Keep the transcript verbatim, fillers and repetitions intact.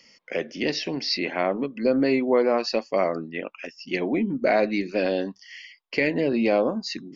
Ad d-yas umsiḥer mebla ma iwala asafar-nni, ad t-yawi mbeɛd iban kan ad yerren seg ugeffur.